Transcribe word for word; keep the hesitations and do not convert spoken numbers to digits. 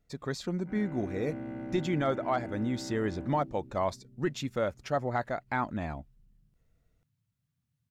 to Chris from The Bugle here. Did you know that I have a new series of my podcast, Richie Firth Travel Hacker, out now?